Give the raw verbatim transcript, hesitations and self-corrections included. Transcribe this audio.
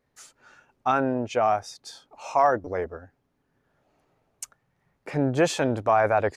unjust, hard labor, conditioned by that